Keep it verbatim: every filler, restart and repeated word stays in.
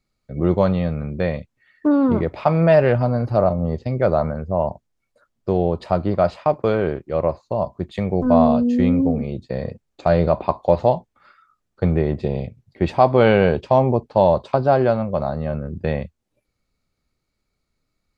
물건이었는데 이게 음, 판매를 하는 사람이 생겨나면서 또 자기가 샵을 열었어. 그 친구가 음, 주인공이 이제 자기가 바꿔서 근데 이제 그 샵을 처음부터 차지하려는 건 아니었는데